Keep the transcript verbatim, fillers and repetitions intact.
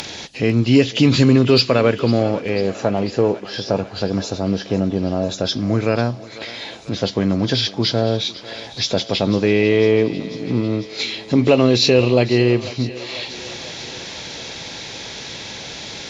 en diez quince minutos para ver cómo eh, analizo pues, esta respuesta que me estás dando. Es que no entiendo nada, estás muy rara, me estás poniendo muchas excusas, estás pasando de mm, en plano de ser la que